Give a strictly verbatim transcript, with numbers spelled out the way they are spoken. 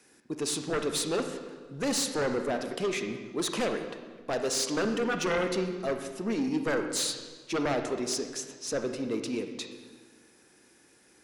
With the support of Smith, this form of ratification was carried by the slender majority of three votes, July twenty-sixth, seventeen eighty-eight.